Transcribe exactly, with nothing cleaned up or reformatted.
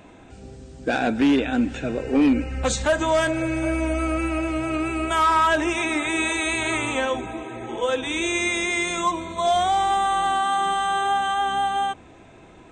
بأبي أنت وأمي. أشهد أن علي ولي